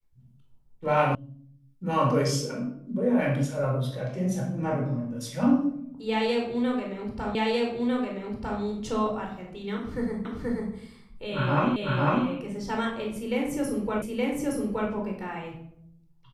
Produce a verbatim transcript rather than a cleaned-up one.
Claro. No, pues em, voy a empezar a buscar. ¿Tienes alguna recomendación? Ajá, ajá.